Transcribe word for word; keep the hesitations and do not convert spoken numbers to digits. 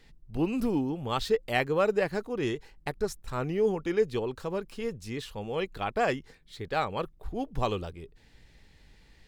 বন্ধু মাসে একবার দেখা করে একটা স্থানীয় হোটেলে জলখাবার খেয়ে যে সময় কাটাই সেটা আমার খুব ভালো লাগে।